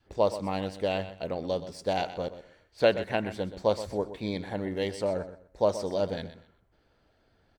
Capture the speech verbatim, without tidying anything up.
plus minus guy. I don't love the stat, but Cedric Henderson plus fourteen, Henry Vesar plus eleven.